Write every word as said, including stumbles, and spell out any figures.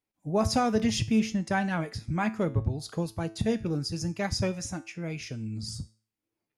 What are the distribution and dynamics of microbubbles caused by turbulences and gas oversaturations?